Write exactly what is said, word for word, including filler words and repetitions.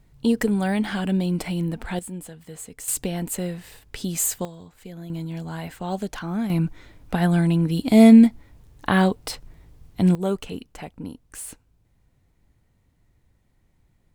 You can learn how to maintain the presence of this expansive, peaceful feeling in your life all the time by learning the in, out, and locate techniques.